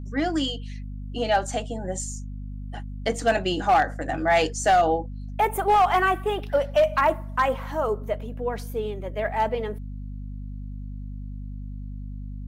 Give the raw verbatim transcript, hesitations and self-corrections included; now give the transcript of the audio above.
really, you know, taking this, it's going to be hard for them, right? So it's, well, and I think, it, I, I hope that people are seeing that they're ebbing and